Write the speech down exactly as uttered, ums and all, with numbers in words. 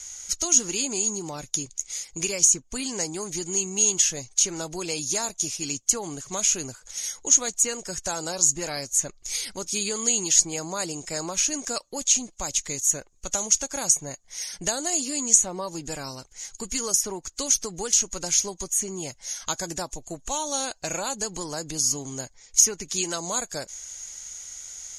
В то же время и не марки. Грязь и пыль на нем видны меньше, чем на более ярких или темных машинах. Уж в оттенках-то она разбирается. Вот ее нынешняя маленькая машинка очень пачкается, потому что красная. Да она ее и не сама выбирала. Купила с рук то, что больше подошло по цене, а когда покупала, рада была безумно. Все-таки иномарка...